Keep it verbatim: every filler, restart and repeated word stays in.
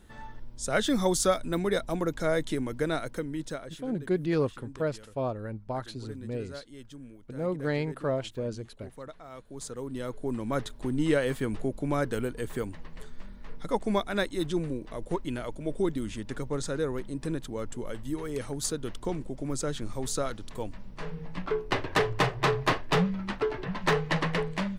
Sashin Hausa na muryar Amurka ke magana akan mita ashirin. We found a good deal of compressed fodder and boxes of maize, but no grain crushed as expected. Ko Sarauniya ko Nomad ko Niya F M ko kuma Dalol F M. Haka kuma ana iya jin mu a ko'ina a kuma kodayaushe ta kafar sadarwar intanet wato a voa hausa dot com ko kuma sashin hausa dot com.